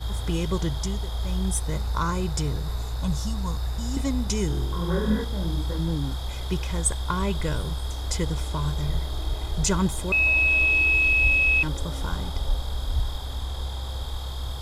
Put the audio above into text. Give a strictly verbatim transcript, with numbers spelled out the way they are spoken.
be able to do the things that I do, and he will even do greater things than me, because I go to the Father. John four, Amplified.